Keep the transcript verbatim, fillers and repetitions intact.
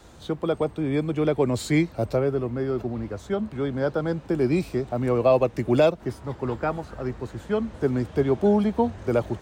Por la cual estoy viviendo, yo la conocí a través de los medios de comunicación. Yo inmediatamente le dije a mi abogado particular que nos colocamos a disposición del Ministerio Público, de la Justicia.